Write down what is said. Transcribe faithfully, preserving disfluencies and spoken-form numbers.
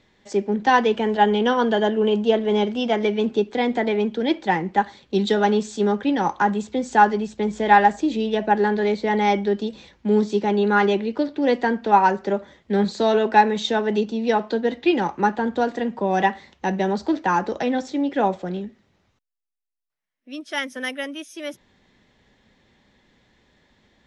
puntate che andranno in onda dal lunedì al venerdì dalle venti e trenta alle ventuno e trenta. Il giovanissimo Crinò ha dispensato e dispenserà la Sicilia parlando dei suoi aneddoti, musica, animali, agricoltura e tanto altro. Non solo Game Show di T V otto per Crinò, ma tanto altro ancora. L'abbiamo ascoltato ai nostri microfoni. Vincenzo, una grandissima